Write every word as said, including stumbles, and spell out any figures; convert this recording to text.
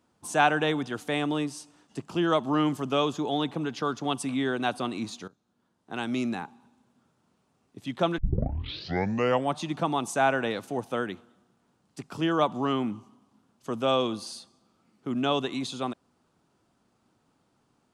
Saturday with your families to clear up room for those who only come to church once a year, and that's on Easter. And I mean that. If you come to Sunday, I want you to come on Saturday at four thirty to clear up room for those who know that Easter's on the